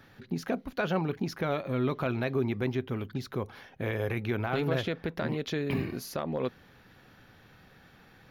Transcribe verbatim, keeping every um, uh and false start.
Lotniska, powtarzam, lotniska lokalnego, nie będzie to lotnisko regionalne. No i właśnie pytanie, czy samo